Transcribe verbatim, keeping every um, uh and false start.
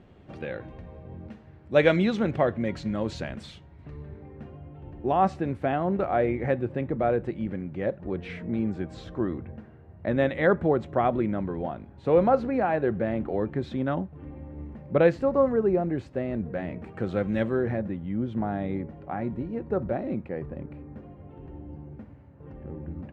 there. Like, amusement park makes no sense. Lost and Found, I had to think about it to even get, which means it's screwed. And then airport's probably number one. So it must be either bank or casino. But I still don't really understand bank, because I've never had to use my I D at the bank, I think.